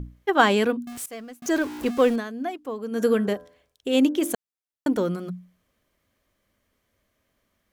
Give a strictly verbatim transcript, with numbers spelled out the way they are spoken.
എൻ്റെ വയറും സെമസ്റ്ററും ഇപ്പോൾ നന്നായി പോകുന്നതുകൊണ്ട് എനിക്ക് സന്തോഷം തോന്നുന്നു.